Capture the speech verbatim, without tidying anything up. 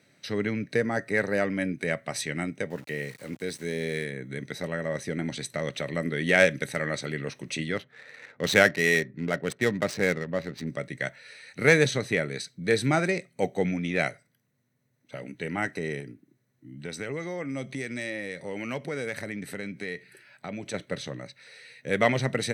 sobre un tema que es realmente apasionante, porque antes de, de empezar la grabación hemos estado charlando y ya empezaron a salir los cuchillos. O sea que la cuestión va a ser, va a ser simpática. Redes sociales, ¿desmadre o comunidad? O sea, un tema que desde luego no tiene o no puede dejar indiferente a muchas personas. Eh, vamos a presentar